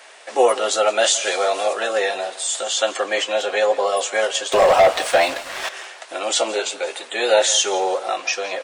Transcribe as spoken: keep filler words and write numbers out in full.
board, is there a mystery? Well, not really, and it's, this information is available elsewhere, it's just a little hard to find. I know somebody that's about to do this, so I'm showing it